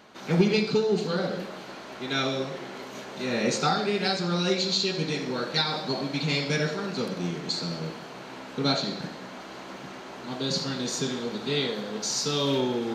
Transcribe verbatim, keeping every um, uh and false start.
And we've been cool forever, you know. Yeah, it started as a relationship, it didn't work out, but we became better friends over the years, so. What about you? My best friend is sitting over there. It's so